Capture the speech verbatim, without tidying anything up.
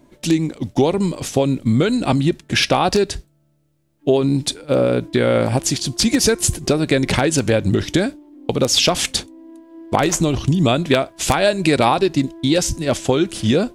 Gorm von Mönn am Jip gestartet und äh, der hat sich zum Ziel gesetzt, dass er gerne Kaiser werden möchte. Ob er das schafft, weiß noch niemand. Wir feiern gerade den ersten Erfolg hier.